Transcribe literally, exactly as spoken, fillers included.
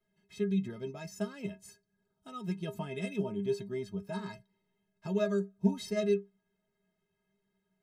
should be driven by science. I don't think you'll find anyone who disagrees with that. However, who said it